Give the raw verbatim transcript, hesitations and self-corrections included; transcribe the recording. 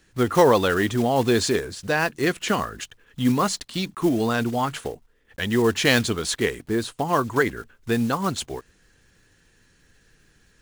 The corollary to all this is that, if charged, you must keep cool and watchful, and your chance of escape is far greater than non-sport.